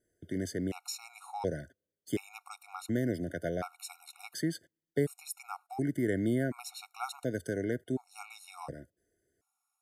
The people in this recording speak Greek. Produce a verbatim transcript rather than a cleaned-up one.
ότι είναι σε μια ξένη χώρα και είναι προετοιμασμένος να καταλάβει ξένες λέξεις, πέφτει στην απόλυτη ηρεμία μέσα σε κλάσματα δευτερολέπτου για λίγη ώρα.